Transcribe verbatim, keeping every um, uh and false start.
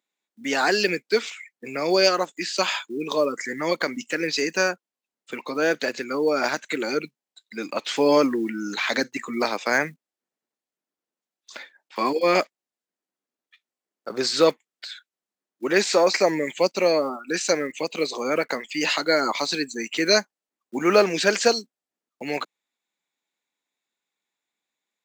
بيعلم الطفل ان هو يعرف ايه الصح وايه الغلط، لان هو كان بيتكلم ساعتها في القضايا بتاعت اللي هو هتك العرض للاطفال والحاجات دي كلها، فاهم؟ فهو بالظبط. ولسه اصلا من فتره لسه من فتره صغيره كان في حاجه حصلت زي كده، ولولا المسلسل هم